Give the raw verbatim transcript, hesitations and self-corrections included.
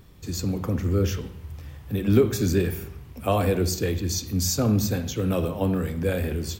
It's somewhat controversial, and it looks as if our head of state is in some sense or another honouring their head of state.